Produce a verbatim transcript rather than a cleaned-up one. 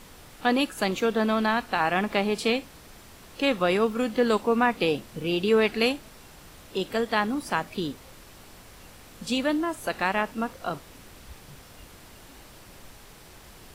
અનેક સંશોધનોના તારણ કહે છે કે વયોવૃદ્ધ લોકો માટે રેડિયો એટલે એકલતાનું સાથી. જીવનમાં સકારાત્મક અભ